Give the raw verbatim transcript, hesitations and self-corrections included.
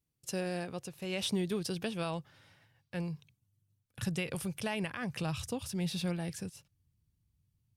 Uh, wat de V S nu doet, dat is best wel een, gede- of een kleine aanklacht, toch? Tenminste, zo lijkt het.